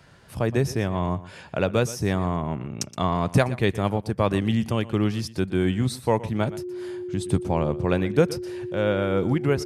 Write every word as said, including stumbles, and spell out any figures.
Friday, c'est un, à la base, c'est un, un terme qui a été inventé par des militants écologistes de Youth for Climate, juste pour, pour l'anecdote. Euh, We Dress